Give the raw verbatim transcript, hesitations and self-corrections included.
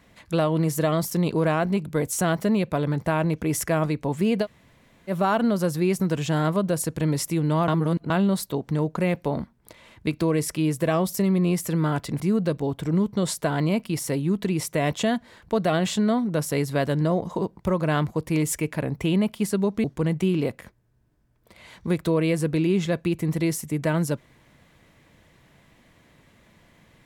Glavni zdravstveni uradnik Brett Sutton je parlamentarni preiskavi povedal, da je varno za zvezno državo, da se premesti v normalno stopnjo ukrepov. Viktorijski zdravstveni minister Martin trdil, da bo trenutno stanje, ki se jutri izteče, podaljšano, da se izvede nov program hotelske karantene, ki se bo pri v ponedeljek. Viktorija je zabeležila petintrideseti dan za